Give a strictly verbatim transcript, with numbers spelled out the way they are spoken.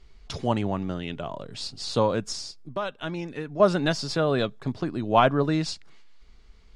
twenty-one million dollars. So it's, but I mean, it wasn't necessarily a completely wide release.